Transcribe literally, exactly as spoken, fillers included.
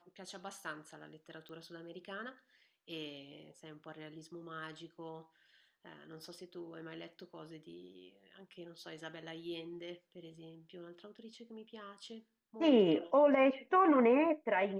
piace abbastanza la letteratura sudamericana e sai un po' il realismo magico, eh, non so se tu hai mai letto cose di anche, non so, Isabella Allende, per esempio, un'altra autrice che mi piace Sì, molto. ho letto, non è tra i